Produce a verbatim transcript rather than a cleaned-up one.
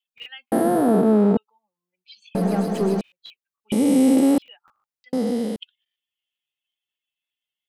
原来跟我们之前要注意，我觉得的确啊，真的。